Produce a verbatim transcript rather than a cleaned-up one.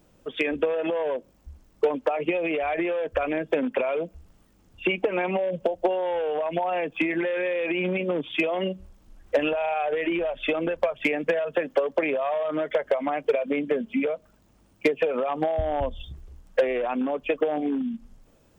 por ciento de los contagios diarios están en Central. Sí tenemos un poco, vamos a decirle, de disminución en la derivación de pacientes al sector privado de nuestras camas de terapia intensiva, que cerramos eh, anoche con